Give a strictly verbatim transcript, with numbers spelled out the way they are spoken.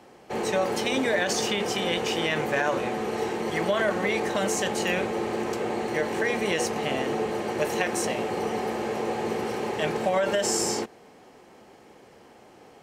To obtain your S G T H E M value, you want to reconstitute your previous pin with hexane and pour this